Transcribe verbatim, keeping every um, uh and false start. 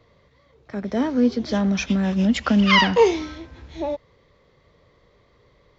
когда выйдет замуж моя внучка мира